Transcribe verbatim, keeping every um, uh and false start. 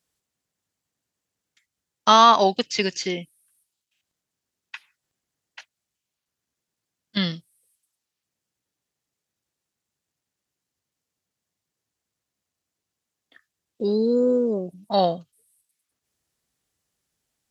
아 어 그치, 그치. 음. 오. 어.